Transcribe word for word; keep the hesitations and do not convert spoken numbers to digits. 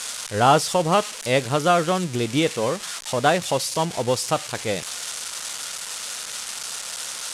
ৰাজসভাত এক হাজাৰজন গ্লেডিয়েটৰ সদায় সষ্টম অৱস্থাত থাকে।